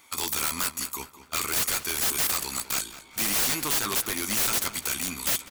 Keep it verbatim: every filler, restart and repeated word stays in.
dramático al rescate de su estado natal. Dirigiéndose a los periodistas capitalinos,